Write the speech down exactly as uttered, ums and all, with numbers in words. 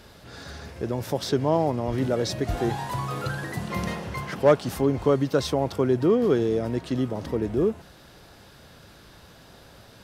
Et donc forcément, on a envie de la respecter. Je crois qu'il faut une cohabitation entre les deux et un équilibre entre les deux.